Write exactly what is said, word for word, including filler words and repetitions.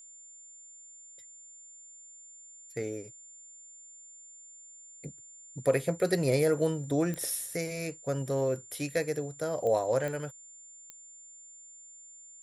Sí. Por ejemplo, ¿tenía ahí algún dulce cuando chica que te gustaba? O ahora a lo mejor.